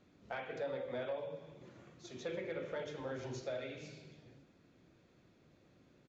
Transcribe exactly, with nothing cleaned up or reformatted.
academic medal, certificate of French immersion studies,